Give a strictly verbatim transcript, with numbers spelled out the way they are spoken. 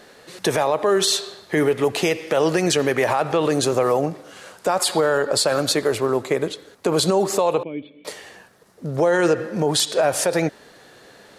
developers who would locate buildings or maybe had buildings of their own. That's where asylum seekers were located. There was no thought about where the most uh, fitting